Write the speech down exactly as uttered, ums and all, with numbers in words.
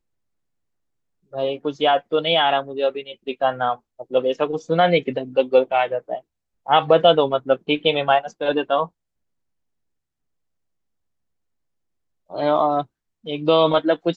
भाई कुछ याद तो नहीं आ रहा मुझे अभिनेत्री का नाम, मतलब ऐसा कुछ सुना नहीं कि धक धक गर्ल कहा जाता है। आप बता दो, मतलब ठीक है मैं माइनस कर देता हूँ। अ, एक दो मतलब कुछ